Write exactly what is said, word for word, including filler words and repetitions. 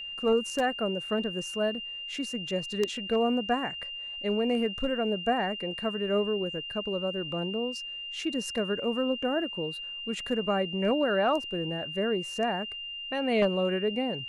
clothes sack on the front of the sled, she suggested it should go on the back, and when they had put it on the back and covered it over with a couple of other bundles, she discovered overlooked articles which could abide nowhere else but in that very sack, and they unloaded again.